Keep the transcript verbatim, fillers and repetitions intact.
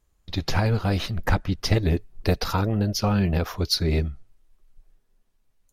Die detailreichen Kapitelle der tragenden Säulen hervorzuheben.